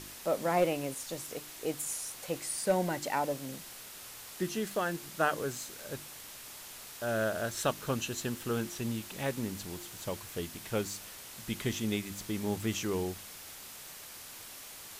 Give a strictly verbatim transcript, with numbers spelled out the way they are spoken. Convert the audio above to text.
but writing is just, it it's, takes so much out of me. Did you find that was a, uh, a subconscious influence in you heading in towards photography because because you needed to be more visual?